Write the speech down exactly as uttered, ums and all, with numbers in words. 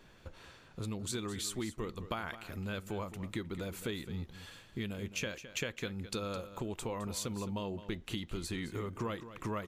as an auxiliary sweeper at the back, and therefore have to be good with their feet. And you know, Cech, Cech and uh, Courtois are in a similar mould, big keepers who, who are great, great